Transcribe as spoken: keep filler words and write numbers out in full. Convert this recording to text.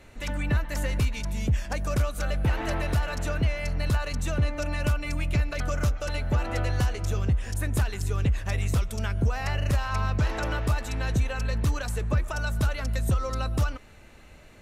Inquinante sei D D T, hai corroso le piante della ragione. Nella regione tornerò nei weekend, hai corrotto le guardie della legione. Senza lesione hai risolto una guerra, aperta una pagina, girarla è dura. Se poi fa la storia anche solo la tua